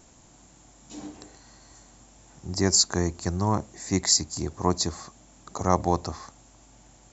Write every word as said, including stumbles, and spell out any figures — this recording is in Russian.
детское кино фиксики против кработов